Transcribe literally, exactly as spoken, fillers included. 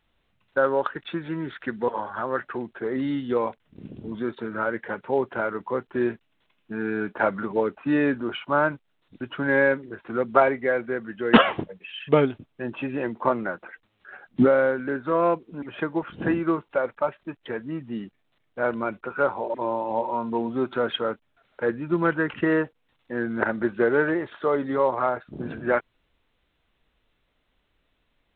در واقع چیزی نیست که با همه توطئه‌ای یا وجود حرکت‌ها و تحرکات تبلیغاتی دشمن بتونه به اصطلاح برگرده به جای اولش. بله. این چیزی امکان نداره و لذا میشه گفت سیر رو در فصل جدیدی در منطقه آن به وجود شاید پدید اومده که هم به ضرر اسرائیلی ها هست.